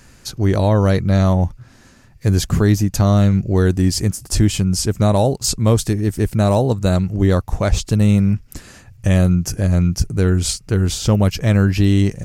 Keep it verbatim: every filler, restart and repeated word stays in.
We are right now in this crazy time where these institutions, if not all, most, if if not all of them, we are questioning, and and there's there's so much energy